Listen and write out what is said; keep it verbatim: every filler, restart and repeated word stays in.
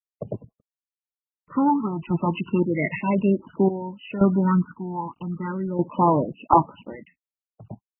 Coleridge was educated at Highgate School, Sherborne School, and Balliol College, Oxford.